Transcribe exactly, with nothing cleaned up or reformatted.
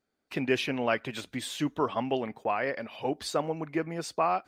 condition, like to just be super humble and quiet and hope someone would give me a spot.